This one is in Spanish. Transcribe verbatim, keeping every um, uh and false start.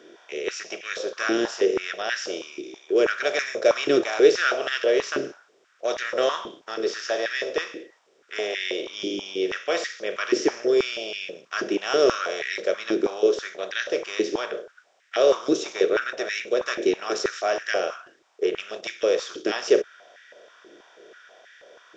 eh, ese tipo de sustancias y demás. Y, y bueno, creo que es un camino que a veces algunos atraviesan, otros no, no necesariamente. Eh, y después me parece muy atinado el camino que vos encontraste, que es, bueno, hago música y realmente me di cuenta que no hace falta eh, ningún tipo de sustancia.